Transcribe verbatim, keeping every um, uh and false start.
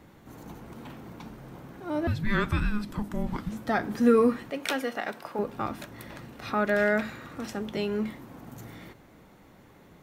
Oh, that's weird. I thought it was purple. It's dark blue. I think because there's like a coat of powder or something.